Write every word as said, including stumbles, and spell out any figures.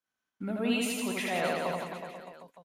Marie's portrayal of